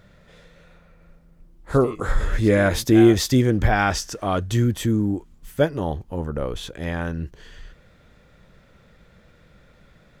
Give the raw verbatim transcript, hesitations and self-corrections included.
Her, Steve, yeah, Steve, passed. Steven passed uh, due to fentanyl overdose, and